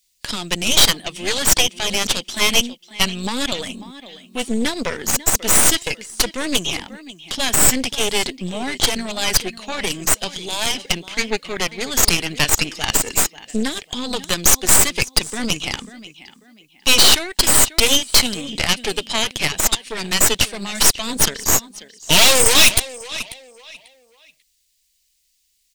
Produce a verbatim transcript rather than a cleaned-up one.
combination of real estate financial planning and modeling with numbers specific to Birmingham, plus syndicated, more generalized recordings of live and pre-recorded real estate investing classes, not all of them specific to Birmingham. Be sure to stay tuned after the podcast for a message from our sponsors. All right.